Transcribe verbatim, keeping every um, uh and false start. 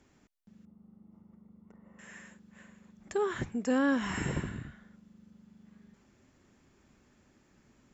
да да